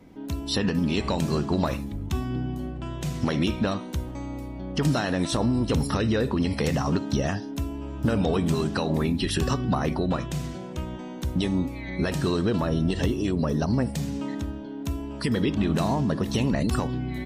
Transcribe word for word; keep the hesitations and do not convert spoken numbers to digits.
sẽ định nghĩa con người của mày. Mày biết đó, chúng ta đang sống trong thế giới của những kẻ đạo đức giả, nơi mọi người cầu nguyện cho sự thất bại của mày, nhưng lại cười với mày như thể yêu mày lắm ấy. Khi mày biết điều đó, mày có chán nản không?